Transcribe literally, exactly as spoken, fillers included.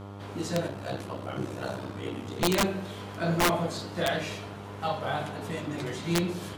لسنة ألف وأربعمائة وثلاثة وأربعين هجرية الموافق ستة عشر أربعة ألفين واثنين وعشرين